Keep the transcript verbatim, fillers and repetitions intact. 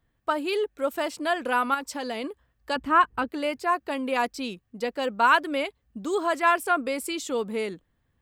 पहिल professional drama छलनि कथा अकलेचा कंड्याची जकर बादमे दू हजार सँ बेसी शो भेल।